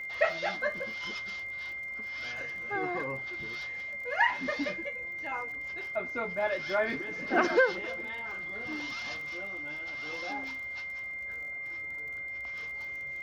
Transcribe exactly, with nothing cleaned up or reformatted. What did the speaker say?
I'm so bad at driving. Yeah, man, I'm grilling. I'm grilling, man. I grill that.